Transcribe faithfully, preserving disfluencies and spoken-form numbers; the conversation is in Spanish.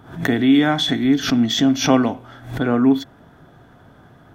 Quería seguir su misión solo, pero Lucius